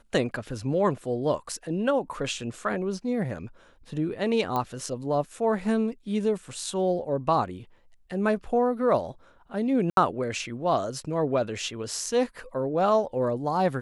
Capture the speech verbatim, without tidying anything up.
think of his mournful looks, and no Christian friend was near him to do any office of love for him, either for soul or body. And my poor girl, I knew not where she was, nor whether she was sick or well, or alive or